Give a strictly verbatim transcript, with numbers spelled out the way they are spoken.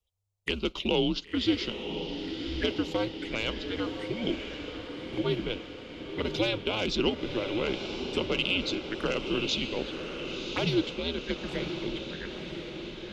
In the closed position. Petrified clams that are closed. Oh, wait a minute. When a clam dies, it opens right away. Somebody eats it. The crabs are in a seatbelt. How do you explain a petrified closed?